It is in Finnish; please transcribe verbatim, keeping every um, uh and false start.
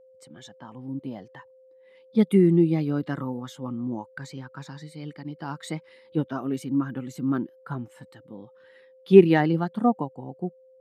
seitsemänsataa-luvun tieltä, ja tyynyjä, joita rouva Swan muokkasi ja kasasi selkäni taakse, jota olisin mahdollisimman comfortable, kirjailivat rokokokukkaa.